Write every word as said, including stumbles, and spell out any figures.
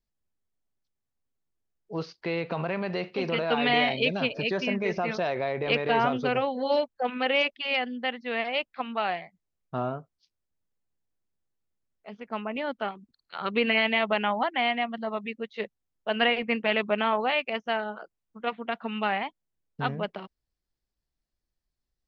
उसके कमरे में देख के ही ठीक है, थोड़ा तो मैं आइडिया आएंगे एक ना, एक चीज सिचुएशन के देती हिसाब हूँ। से आएगा आइडिया एक मेरे हिसाब काम से तो। करो, वो कमरे के अंदर जो है एक खंबा है। हाँ। ऐसे खंबा नहीं होता, अभी नया नया बना हुआ, नया नया मतलब अभी कुछ पंद्रह एक दिन पहले बना होगा एक ऐसा टूटा फूटा खंबा है। अब हम्म। बताओ।